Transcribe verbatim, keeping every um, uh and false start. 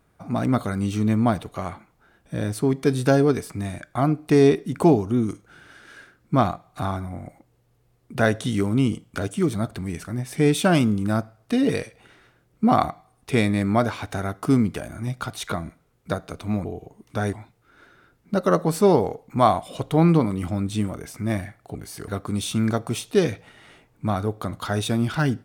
まあ、今からにじゅうねんまえとか、えー、そういった時代はですね、安定イコール、まあ、あの、大企業に、大企業じゃなくてもいいですかね、正社員になって、まあ、定年まで働くみたいなね、価値観だったと思う。大だからこそ、まあ、ほとんどの日本人はですね、こうですよ、大学に進学して、まあ、どっかの会社に入っ